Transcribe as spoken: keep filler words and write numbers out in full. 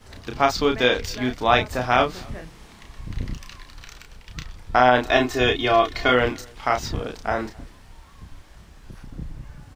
the password that you'd like to have, and enter your current password. And